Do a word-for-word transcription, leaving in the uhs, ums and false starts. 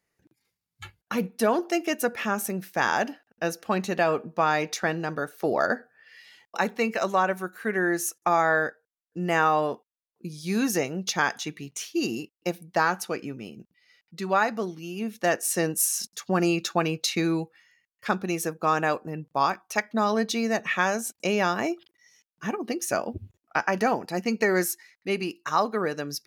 I don't think it's a passing fad, as pointed out by trend number four. I think a lot of recruiters are now using ChatGPT, if that's what you mean. Do I believe that since twenty twenty-two, companies have gone out and bought technology that has A I? I don't think so. I don't. I think there is maybe algorithms